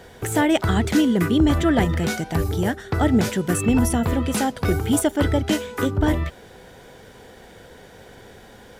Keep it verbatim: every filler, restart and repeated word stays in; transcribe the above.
साढ़े आठ में लंबी मेट्रो लाइन का इफ्तिताह किया और मेट्रो बस में मुसाफिरों के साथ खुद भी सफर करके एक बार